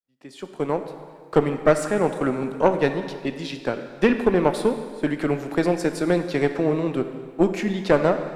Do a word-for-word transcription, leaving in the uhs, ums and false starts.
Était surprenante, comme une passerelle entre le monde organique et digital. Dès le premier morceau, celui que l'on vous présente cette semaine qui répond au nom de Oculicana,